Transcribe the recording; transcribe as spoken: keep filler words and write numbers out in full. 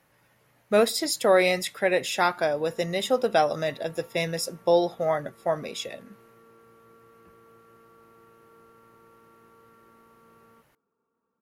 Most historians credit Shaka with initial development of the famous Bull Horn Formation.